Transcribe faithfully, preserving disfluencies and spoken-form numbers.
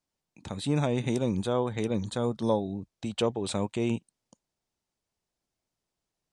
頭先喺喜靈洲喜靈洲路跌咗部手機